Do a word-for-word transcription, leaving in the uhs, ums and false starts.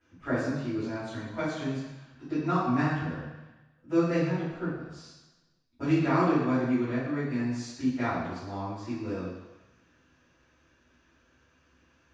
Present he was answering questions that did not matter, though they had a purpose. But he doubted whether he would ever again speak out as long as he lived.